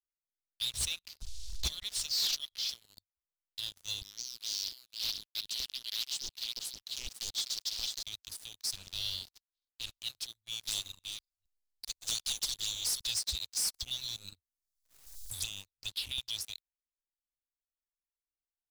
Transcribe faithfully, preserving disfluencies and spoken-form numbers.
I think part of the structure of the movie and actual beautiful conflicts to talk about the folks involved and interweaving the, the interviews just to explain the, the changes that